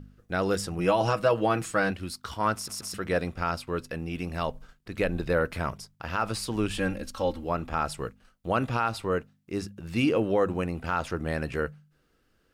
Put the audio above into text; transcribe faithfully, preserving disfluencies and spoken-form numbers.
Now listen, we all have that one friend who's constantly forgetting passwords and needing help to get into their accounts. I have a solution. It's called one password. one password is the award-winning password manager